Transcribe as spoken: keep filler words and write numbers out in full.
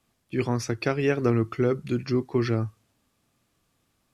Durant sa carrière dans le club de Joe Koja.